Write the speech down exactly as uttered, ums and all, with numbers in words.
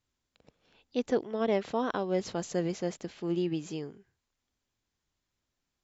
it took more than four hours for services to fully resume